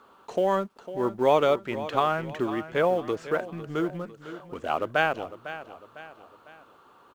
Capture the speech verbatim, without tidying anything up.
Corinth were brought up in time to repel the threatened movement without a battle.